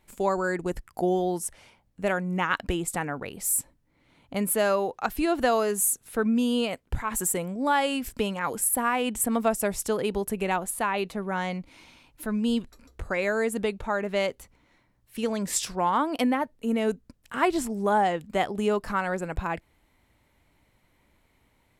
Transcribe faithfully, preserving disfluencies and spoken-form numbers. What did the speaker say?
forward with goals that are not based on a race. And so a few of those for me, processing life, being outside. Some of us are still able to get outside to run. For me, prayer is a big part of it. Feeling strong. And that, you know, I just love that Leo Connor is on a podcast.